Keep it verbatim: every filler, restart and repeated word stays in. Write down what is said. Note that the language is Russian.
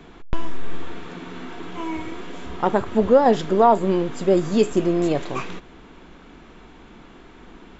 А так пугаешь, глазу у тебя есть или нету?